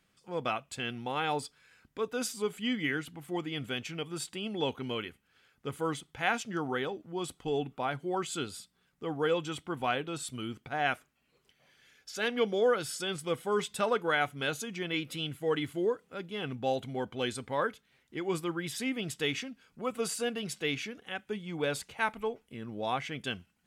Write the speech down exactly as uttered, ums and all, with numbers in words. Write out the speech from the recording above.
of about ten miles, but this is a few years before the invention of the steam locomotive. The first passenger rail was pulled by horses. The rail just provided a smooth path. Samuel Morse sends the first telegraph message in eighteen forty-four. Again, Baltimore plays a part. It was the receiving station with the sending station at the U S Capitol in Washington.